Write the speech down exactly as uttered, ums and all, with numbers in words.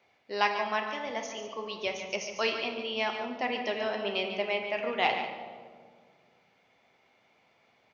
La comarca de las Cinco Villas es hoy en día un territorio eminentemente rural.